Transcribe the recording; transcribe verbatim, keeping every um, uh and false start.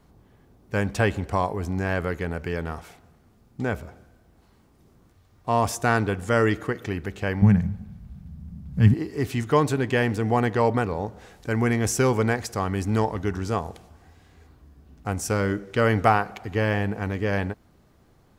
then taking part was never going to be enough. Never. Our standard very quickly became winning. If, if you've gone to the games and won a gold medal, then winning a silver next time is not a good result. And so going back again and again,